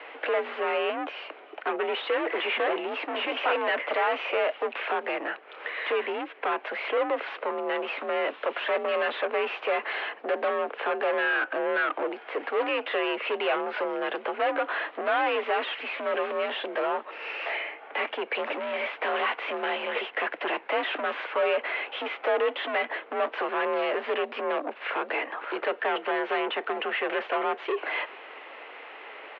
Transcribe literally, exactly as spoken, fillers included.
Plac zajęć. A byliście dzisiaj? Byliśmy dzisiaj na trasie Upfagena, czyli w Pałacu Ślubów. Wspominaliśmy poprzednie nasze wejście do domu Upfagena na ulicy Długiej, czyli filia Muzeum Narodowego. No i zaszliśmy również do takiej pięknej restauracji Majolika, która też ma swoje historyczne mocowanie z rodziną Upfagenów. I to każde zajęcia kończą się w restauracji?